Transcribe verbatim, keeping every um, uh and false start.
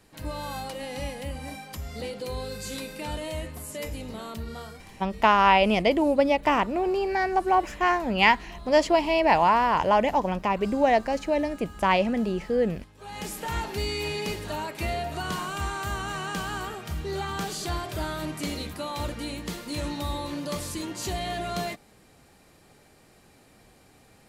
ร่างกายเนี่ยได้ดูบรรยากาศนู่นนี่นั่นรอบๆข้างอย่างเงี้ยมันก็ช่วยให้แบบว่าเราได้ออกกำลังกายไปด้วยแล้วก็ช่วยเรื่องจิตใจให้มันดีขึ้น